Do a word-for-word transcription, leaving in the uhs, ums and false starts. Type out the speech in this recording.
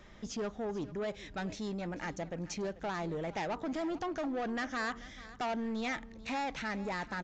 เชื้อโควิดด้วยบางทีเนี่ยมันอาจจะเป็นเชื้อกลายหรืออะไรแต่ว่าคนไข้ไม่ต้องกังวลนะคะตอนนี้แค่ทานยาตาม